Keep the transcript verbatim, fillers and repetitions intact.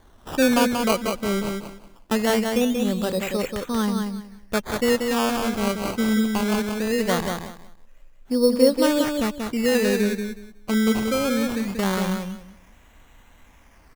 So much better too, as I've been here but a short time, but so far as I've seen I must go there. You will give my respect to your lady, and Mister and Missus Brown.